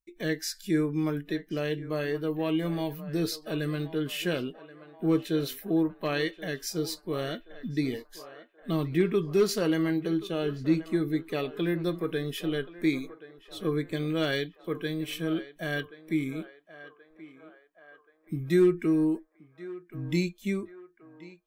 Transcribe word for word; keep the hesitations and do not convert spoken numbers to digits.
x cube multiplied by the volume of this elemental shell, which is four pi x square dx. Now due to this elemental charge dq, we calculate the potential at P. So we can write potential at P due to dq